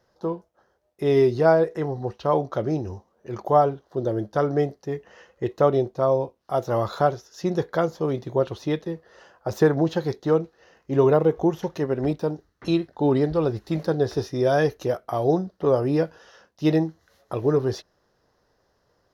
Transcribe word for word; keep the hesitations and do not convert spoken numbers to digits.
eh, ya hemos mostrado un camino, el cual fundamentalmente está orientado a trabajar sin descanso veinticuatro siete, hacer mucha gestión y lograr recursos que permitan ir cubriendo las distintas necesidades que aún todavía tienen algunos vecinos.